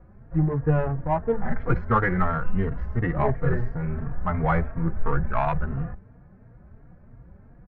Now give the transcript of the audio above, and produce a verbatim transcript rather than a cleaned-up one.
You moved to Boston? I actually started in our New York City office, and my wife moved for a job, and